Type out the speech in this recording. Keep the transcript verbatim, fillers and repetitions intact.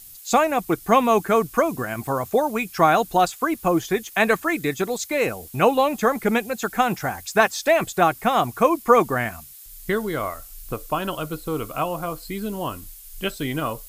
Sign up with promo code PROGRAM for a four-week trial plus free postage and a free digital scale. No long-term commitments or contracts. That's Stamps dot com, code PROGRAM. Here we are, the final episode of Owl House Season one. Just so you know,